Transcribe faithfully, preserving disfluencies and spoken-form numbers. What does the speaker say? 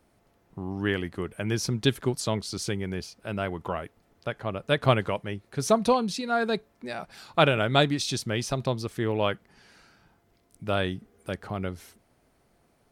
really good. And there's some difficult songs to sing in this, and they were great. That kind of that kind of got me, because sometimes, you know, they, yeah, I don't know, maybe it's just me. Sometimes I feel like they they kind of